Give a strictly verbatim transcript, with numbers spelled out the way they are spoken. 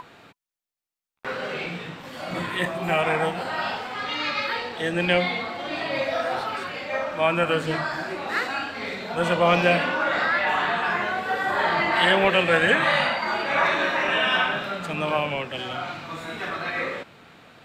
ఏం తిన్నావు? బాగుందా దోశ? దోశ బాగుందా? ఏం హోటల్ అది? చందమామ హోటల్లో.